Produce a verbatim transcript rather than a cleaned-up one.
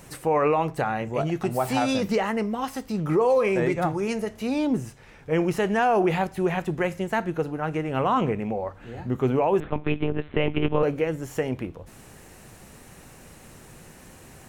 for a long time, what, and you could and see happened? the animosity growing between go. the teams. And we said, no, we have to we have to break things up because we're not getting along anymore. Yeah. Because we're always competing with the same people against the same people.